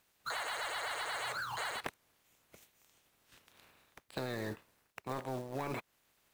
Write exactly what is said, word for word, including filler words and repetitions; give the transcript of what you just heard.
Okay, level one